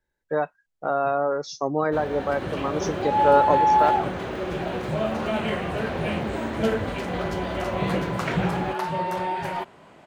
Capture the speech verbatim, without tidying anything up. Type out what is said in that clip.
একটা আহ সময় লাগে বা একটা মানসিক যে একটা অবস্থা।